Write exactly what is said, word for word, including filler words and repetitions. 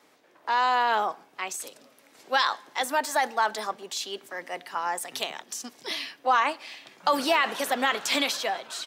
Oh, I see. Well, as much as I'd love to help you cheat for a good cause, I can't. Why? Oh, yeah, because I'm not a tennis judge.